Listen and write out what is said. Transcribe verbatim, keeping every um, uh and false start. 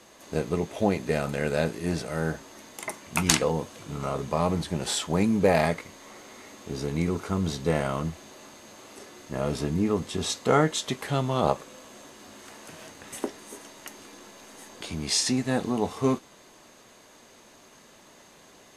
that little point down there, that is our needle. Now the bobbin's going to swing back as the needle comes down. Now as the needle just starts to come up, can you see that little hook?